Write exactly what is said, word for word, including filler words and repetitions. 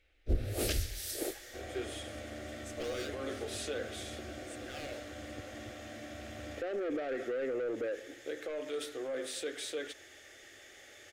which is like vertical six. Tell me about it, Greg, a little bit. They call this the right six six.